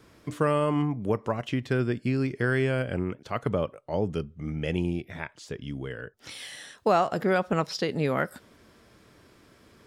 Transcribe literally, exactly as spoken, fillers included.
from, what brought you to the Ely area, and talk about all the many hats that you wear. Well, I grew up in upstate New York.